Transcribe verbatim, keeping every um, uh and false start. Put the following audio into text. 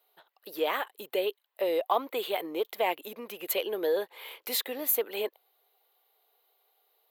Ja, i dag øh, om det her netværk i den digitale nomade. Det skyldes simpelthen,